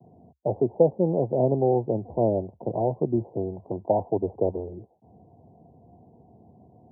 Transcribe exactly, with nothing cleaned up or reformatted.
A succession of animals and plants can also be seen from fossil discoveries.